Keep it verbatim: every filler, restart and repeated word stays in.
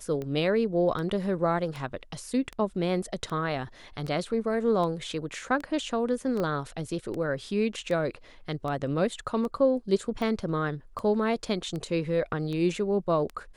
Mary wore under her riding habit a suit of man's attire, and as we rode along she would shrug her shoulders and laugh as if it were a huge joke, and by the most comical little pantomime call my attention to her unusual bulk.